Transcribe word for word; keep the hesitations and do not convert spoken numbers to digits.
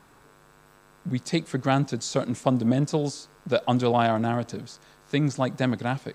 we take for granted certain fundamentals that underlie our narratives, things like demographics.